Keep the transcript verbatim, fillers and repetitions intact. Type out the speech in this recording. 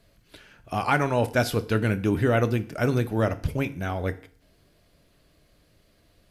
Uh, I don't know if that's what they're going to do here. I don't think I don't think we're at a point now like